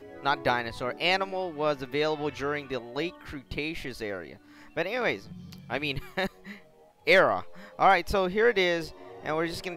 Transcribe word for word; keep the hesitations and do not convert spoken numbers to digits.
not dinosaur, animal was available during the late Cretaceous area. But anyways, I mean, era. Alright, so here it is, and we're just going